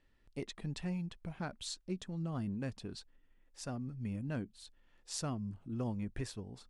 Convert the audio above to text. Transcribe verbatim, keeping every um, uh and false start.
It contained perhaps eight or nine letters, some mere notes, some long epistles.